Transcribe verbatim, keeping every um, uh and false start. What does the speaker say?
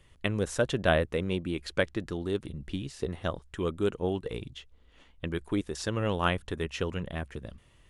and with such a diet they may be expected to live in peace and health to a good old age, and bequeath a similar life to their children after them.